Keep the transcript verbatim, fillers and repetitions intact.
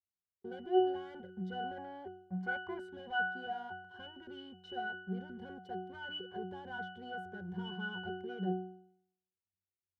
Netherlands, Germany, Czechoslovakia, Hungary च विरुद्धं चत्वारि अन्ताराष्ट्रियस्पर्धाः अक्रीडत्।